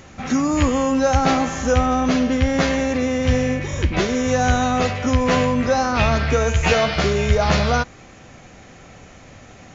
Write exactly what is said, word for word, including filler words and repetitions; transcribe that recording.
Ku gak sendiri, biar ku gak kesepian lagi.